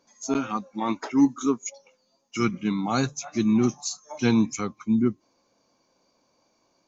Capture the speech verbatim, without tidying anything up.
So hat man Zugriff zu den meistgenutzten Verknüpfungen.